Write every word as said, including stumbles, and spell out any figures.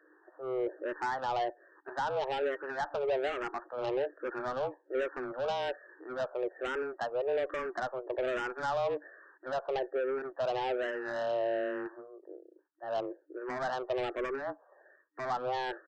je fajn, ale za mňa hlavne, akože ja som videl veľa na Pastrňane tú sezónu, videl som ich u nás, videl som ich s vami, tak jedným okom, teraz som to povedal Arsenalom, videl som aj tie výhry, ktoré naozaj, že neviem, s Wolverhamptonom a podobne. Podľa mňa